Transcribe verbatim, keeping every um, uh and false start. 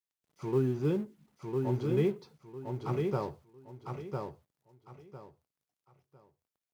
flwyddyn, flwyddyn, ond nid, ardal, ardal, ardal, ardal.